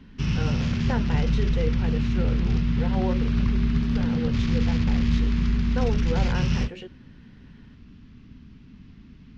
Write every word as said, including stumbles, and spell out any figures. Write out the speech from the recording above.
呃蛋白质这一块的摄入，然后我每天会计算我吃的蛋白质。那我主要的安排就是